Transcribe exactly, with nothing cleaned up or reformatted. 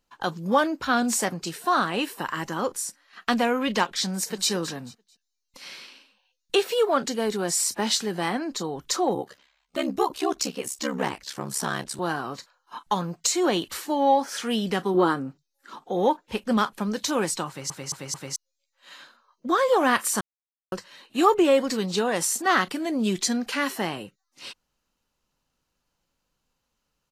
of one pound seventy-five for adults, and there are reductions for children. If you want to go to a special event or talk, then book your tickets direct from Science World on two eight four three one one, or pick them up from the tourist office. While you're at Science World, you'll be able to enjoy a snack in the Newton Cafe.